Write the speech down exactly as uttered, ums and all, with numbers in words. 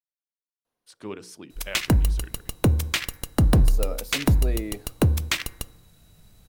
go to sleep after knee surgery? So essentially,